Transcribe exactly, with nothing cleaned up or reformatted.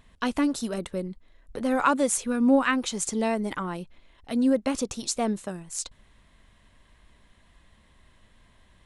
I thank you, Edwin, but there are others who are more anxious to learn than I, and you had better teach them first.